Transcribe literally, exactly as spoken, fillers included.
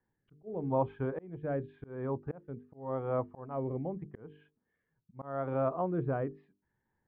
De column was uh, enerzijds uh, heel treffend voor, uh, voor een oude romanticus, maar uh, anderzijds